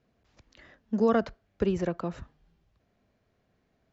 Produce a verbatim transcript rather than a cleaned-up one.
город призраков